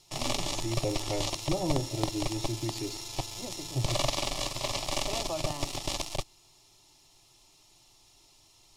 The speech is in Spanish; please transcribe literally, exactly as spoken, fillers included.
Sí, tal cual. No, pero yo, yo soy juicioso. Yo soy juicioso. ¿Qué me importa?